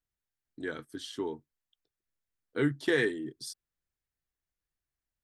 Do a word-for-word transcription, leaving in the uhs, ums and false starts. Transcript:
Yeah, for sure. Okay.